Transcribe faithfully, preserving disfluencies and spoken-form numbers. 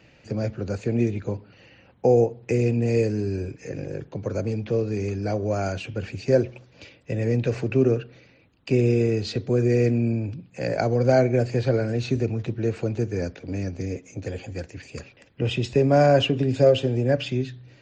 sistema de explotación hídrico o en el, en el comportamiento del agua superficial en eventos futuros que se pueden eh, abordar gracias al análisis de múltiples fuentes de datos mediante inteligencia artificial. Los sistemas utilizados en Dynapsis